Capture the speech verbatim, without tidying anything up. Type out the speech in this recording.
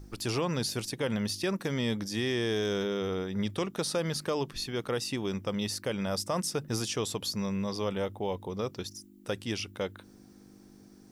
протяженный, с вертикальными стенками, где не только сами скалы по себе красивые, но там есть скальные останцы, из-за чего, собственно, назвали Аку-Аку, да, то есть такие же, как